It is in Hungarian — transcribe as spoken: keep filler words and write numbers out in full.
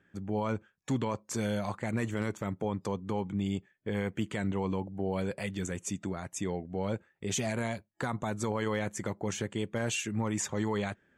tudott akár negyven-ötven pontot dobni pick and roll-okból, egy az egy szituációkból, és erre Campazzo, ha jól játszik, akkor se képes, Morris, ha jól játszik,